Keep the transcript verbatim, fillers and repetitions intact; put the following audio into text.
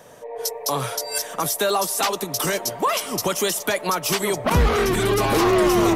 Uh, I'm still outside with the grip. What? What you expect, my jewelry?